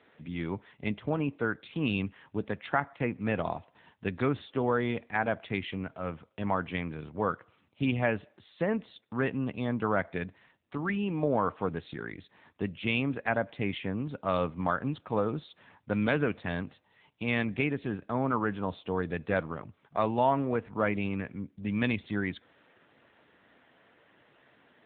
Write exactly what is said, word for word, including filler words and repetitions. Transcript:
debut in twenty thirteen with the Tractate Midoth, the ghost story adaptation of M R James's work. He has since written and directed three more for the series: the James adaptations of Martin's Close, The Mezzotent, and Gatiss' own original story, The Dead Room, along with writing the miniseries